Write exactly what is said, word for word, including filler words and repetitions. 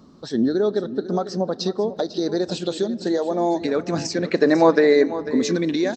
Yo creo que respecto a Máximo Pacheco hay que ver esta situación. Sería bueno que las últimas sesiones que tenemos de Comisión de Minería